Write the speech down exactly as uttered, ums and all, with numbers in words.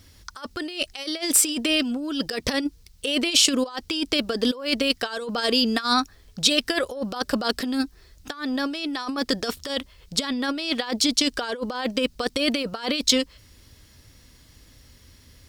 अपने L L C दे मूल गठन, एह्दे शुरुआती ते बदलोए दे कारोबारी नांऽ, जेकर ओह् बक्ख बक्ख न, तां नमें नामत दफ्तर जां नमें राज्य च कारोबार दे पते दे बारे च